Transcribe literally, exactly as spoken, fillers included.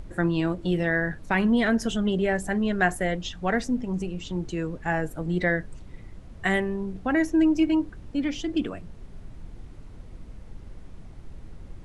from you, either find me on social media, send me a message. What are some things that you should do as a leader? And what are some things you think leaders should be doing?